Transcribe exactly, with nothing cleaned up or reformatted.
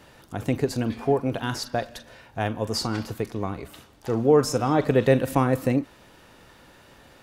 I think it's an important aspect um, of the scientific life. The rewards that I could identify, I think,